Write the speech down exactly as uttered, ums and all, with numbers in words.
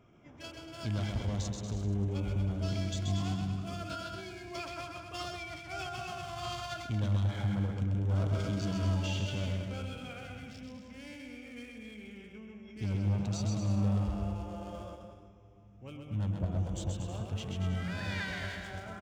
إلى حراس الطول وحمال المسلمين، إلى حملة اللواء في زمان الشتاء، إلى المعتصمين الله من بعده صفقة شهيد.